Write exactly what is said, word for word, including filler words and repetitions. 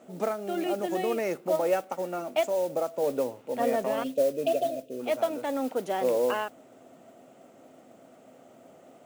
Sobrang ano ko doon eh, pumayat ako ng et, sobra todo. Pumayat ako ng todo. Itong, itong tanong ko dyan, uh,